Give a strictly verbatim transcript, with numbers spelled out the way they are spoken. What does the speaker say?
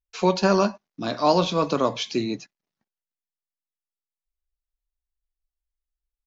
Fuothelle mei alles wat derop stiet.